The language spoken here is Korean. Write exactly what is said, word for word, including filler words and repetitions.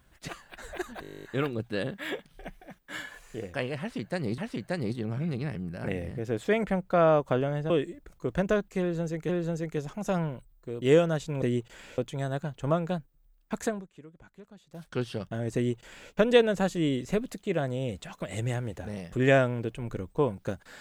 이런 것들. 예. 그러니까 이게 할 수 있다는 얘기, 할 수 있다는 얘기죠. 이런 거 하는 얘기는 아닙니다. 네. 네. 그래서 수행 평가 관련해서 그 펜타켈 선생님께서, 선생님께서 항상 그 예언하시는 이 것 중에 하나가 조만간 학생부 기록이 바뀔 것이다. 그렇죠. 아, 그래서 이 현재는 사실 이 세부특기란이 조금 애매합니다. 네. 분량도 좀 그렇고, 그러니까